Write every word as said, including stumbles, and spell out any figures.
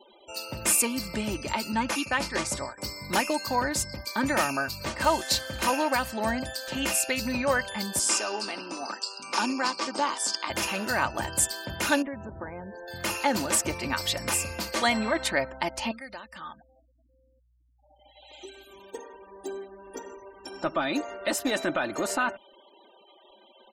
Save big at Nike Factory Store, Michael Kors, Under Armour, Coach, Polo Ralph Lauren, Kate Spade New York, and so many more. Unwrap the best at Tanger Outlets. Hundreds of brands, endless gifting options. Plan your trip at Tanger dot com. तपाईं SPS नेपालीको साथ